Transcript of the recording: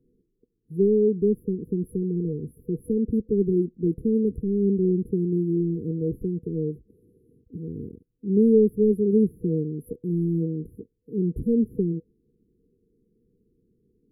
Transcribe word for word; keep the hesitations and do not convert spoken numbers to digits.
very different from someone else. For some people, they, they turn the calendar into a new year and they think of uh, New Year's resolutions and intentions.